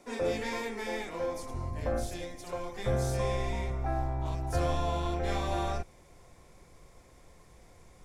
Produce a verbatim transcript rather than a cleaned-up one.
Vil I vil med os, tog se, tog se.